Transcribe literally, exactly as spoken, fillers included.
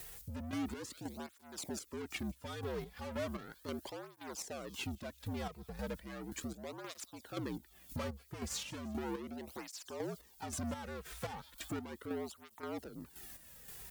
The mood rescued her from this misfortune finally. However, on pulling me aside, she decked me out with a head of hair which was nonetheless becoming. My face shone more radiantly still. As a matter of fact, for my curls were golden.